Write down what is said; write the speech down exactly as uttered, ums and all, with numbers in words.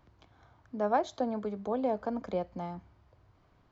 давай что нибудь более конкретное